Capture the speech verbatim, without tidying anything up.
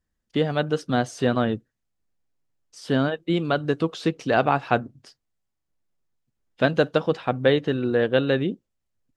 فيها مادة اسمها السيانايد. السيانايد دي مادة توكسيك لأبعد حد. فأنت بتاخد حباية الغلة دي،